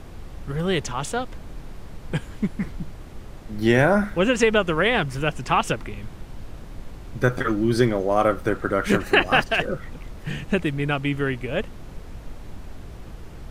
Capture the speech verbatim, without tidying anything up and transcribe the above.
Really, a toss-up? Yeah. What does it say about the Rams if that's a toss-up game? That they're losing a lot of their production from last year. That they may not be very good?